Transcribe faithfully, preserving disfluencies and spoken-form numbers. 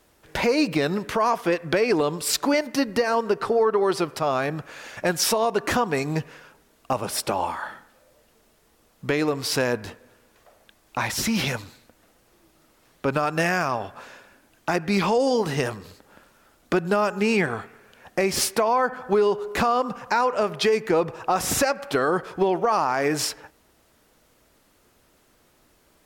pagan prophet Balaam squinted down the corridors of time and saw the coming of a star. Balaam said, I see him, but not now. I behold him, but not near. A star will come out of Jacob, a scepter will rise